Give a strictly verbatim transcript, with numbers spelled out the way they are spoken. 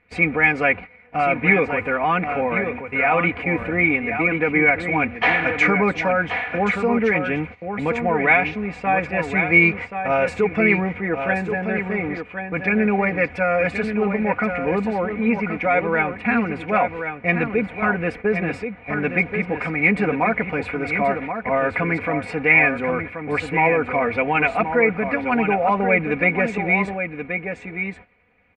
Seen brands like uh, Buick like, with their Encore, uh, Buick with the their Audi Encore, Q three, and the, the B M W X one, a turbocharged four-cylinder engine, a much more rationally sized S U V, uh, still plenty of room for your friends uh, and their things, but done in a way that uh, it's just a little bit more comfortable, a little more easy to drive around town as well. And the big part of this business and the big people coming into the marketplace for this car are coming from sedans or, or smaller cars that want to upgrade but don't want to go all the way to the big S U Vs.